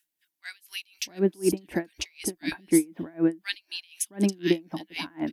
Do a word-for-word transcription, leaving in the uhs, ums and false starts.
where I was leading trips, where I was leading trips to different countries, where I was running meetings, running meetings all the time.